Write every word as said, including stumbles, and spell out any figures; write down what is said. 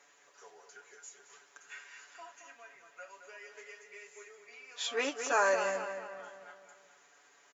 Швейцария.